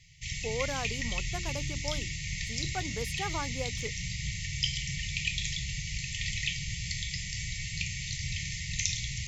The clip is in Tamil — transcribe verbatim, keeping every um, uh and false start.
போராடி மொத்த கடைக்கு போய் சீப் அண்ட் பெஸ்டா வாங்கியாச்சு.